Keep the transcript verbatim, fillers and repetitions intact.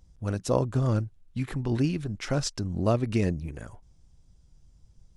When it's all gone, you can believe and trust and love again, you know.